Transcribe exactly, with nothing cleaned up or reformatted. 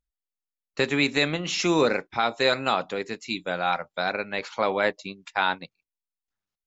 Dydw i ddim yn siŵr pa ddiwrnod oedd y ti fel arfer yn ei chlywed hi'n canu.